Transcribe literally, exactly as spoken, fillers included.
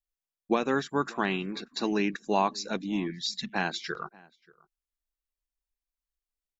Wethers were trained to lead flocks of ewes to pasture.